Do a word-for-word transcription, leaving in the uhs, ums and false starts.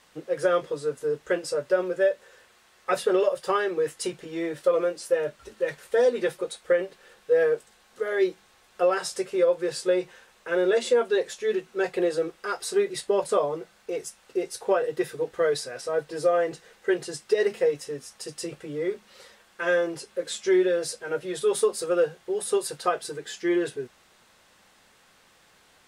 examples of the prints I've done with it. I've spent a lot of time with T P U filaments. They're, they're fairly difficult to print. They're very elasticy, obviously, and unless you have the extruded mechanism absolutely spot on, it's, it's quite a difficult process. I've designed printers dedicated to T P U and extruders, and I've used all sorts of other all sorts of types of extruders with